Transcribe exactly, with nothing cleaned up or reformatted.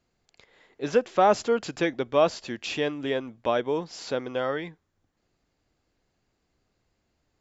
Is it faster to take the bus to Chen Lien Bible Seminary?